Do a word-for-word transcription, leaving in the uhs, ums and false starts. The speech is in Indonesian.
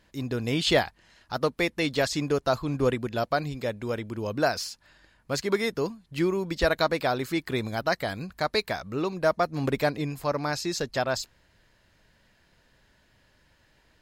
Indonesia atau P T Jasindo tahun dua ribu delapan hingga dua ribu dua belas. Meski begitu, juru bicara K P K Ali Fikri mengatakan K P K belum dapat memberikan informasi secara